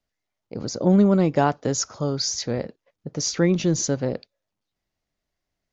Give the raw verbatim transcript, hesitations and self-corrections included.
It was only when I got this close to it that the strangeness of it